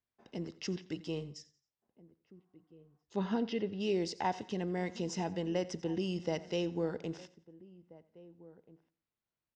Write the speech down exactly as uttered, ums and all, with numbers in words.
and the truth begins. For hundreds of years, African Americans have been led to believe that they were in